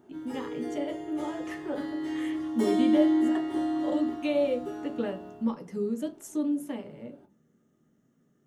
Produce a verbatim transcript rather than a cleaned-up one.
Ngại chết mất. Buổi đi date rất ok, tức là mọi thứ rất suôn sẻ.